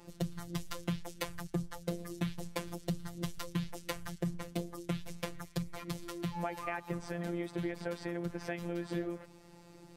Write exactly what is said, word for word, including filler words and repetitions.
Mike Atkinson, who used to be associated with the Saint Louis Zoo.